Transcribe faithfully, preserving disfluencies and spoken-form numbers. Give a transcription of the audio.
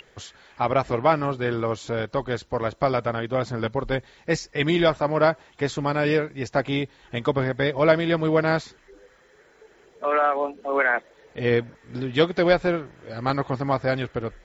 abrazos vanos, de los eh, toques por la espalda tan habituales en el deporte, es Emilio Alzamora, que es su manager y está aquí en Cope G P. Hola Emilio, muy buenas. Hola, muy buenas. Eh, yo que te voy a hacer, además nos conocemos hace años, pero